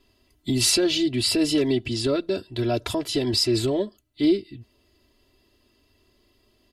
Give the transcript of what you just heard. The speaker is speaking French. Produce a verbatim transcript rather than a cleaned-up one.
Il s'agit du seizième épisode de la trentième saison et